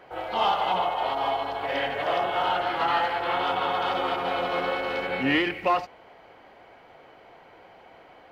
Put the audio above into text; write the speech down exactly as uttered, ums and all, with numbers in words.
Il passo